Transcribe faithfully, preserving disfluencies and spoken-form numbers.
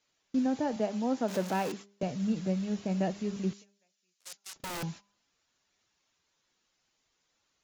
He noted that most of the bikes that meet the new standards use lithium batteries.